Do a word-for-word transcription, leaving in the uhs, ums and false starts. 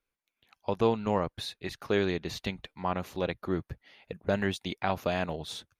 Although "Norops" is clearly a distinct monophyletic group, it renders the alpha anoles.